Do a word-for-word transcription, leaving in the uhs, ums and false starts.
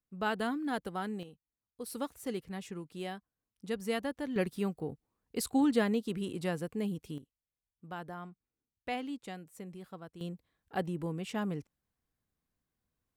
بادام ناتوان نے اس وقت سے لکھنا شروع کیا جب زیادہ تر لڑکیوں کو اسکول جانے کی بھی اجازت نہیں تھی بادام پہلی چند سندھی خواتین ادیبوں میں شامل